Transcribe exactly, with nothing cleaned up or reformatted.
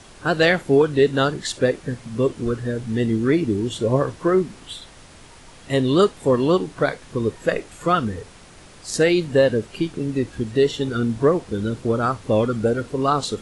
I therefore did not expect that the book would have many readers or approvers, and looked for little practical effect from it, save that of keeping the tradition unbroken of what I thought a better philosophy.